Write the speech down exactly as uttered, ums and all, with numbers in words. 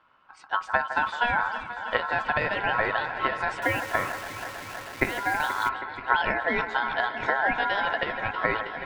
Expensive, sir.